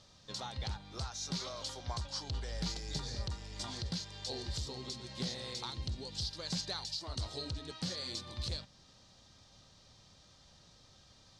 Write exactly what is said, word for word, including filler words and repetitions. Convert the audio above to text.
If I got lots of love for my crew, that is. Yeah. Old soul in the game. I grew up stressed out, trying to hold in the pain, but kept